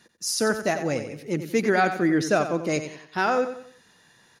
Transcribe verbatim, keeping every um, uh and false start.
surf that wave and figure out for yourself, okay, how